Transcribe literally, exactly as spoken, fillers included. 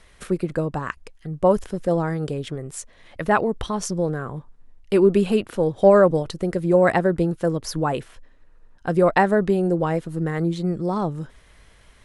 If we could go back and both fulfill our engagements, if that were possible now, it would be hateful, horrible to think of your ever being Philip's wife, of your ever being the wife of a man you didn't love.